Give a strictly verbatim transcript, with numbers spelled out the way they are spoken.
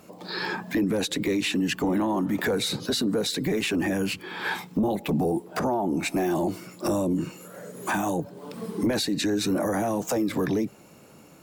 the investigation is going on, because this investigation has multiple prongs now, um, how messages and or how things were leaked.